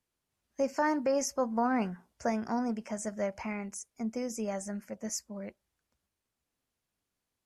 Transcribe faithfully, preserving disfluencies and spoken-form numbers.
They find baseball boring, playing only because of their parents' enthusiasm for the sport.